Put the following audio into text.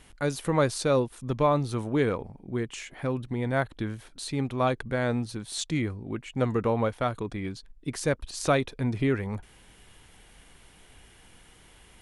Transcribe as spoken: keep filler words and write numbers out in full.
As for myself, the bonds of will, which held me inactive, seemed like bands of steel which numbered all my faculties, except sight and hearing.